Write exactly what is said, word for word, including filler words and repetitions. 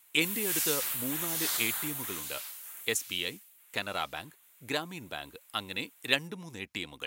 എൻ്റെ അടുത്ത് മൂന്നാല് A T എമ്മുകളുണ്ട്. S B I, Canara bank, Gramin bank അങ്ങനെ രണ്ട് മൂന്ന് എ ടി എമ്മുകൾ.